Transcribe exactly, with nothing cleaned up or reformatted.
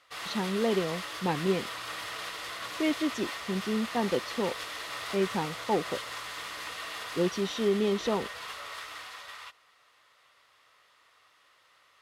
常泪流满面，对自己曾经犯的错非常后悔，尤其是念诵